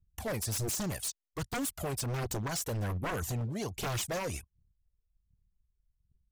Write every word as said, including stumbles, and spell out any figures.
points as incentives, but those points amount to less than their worth in real cash value.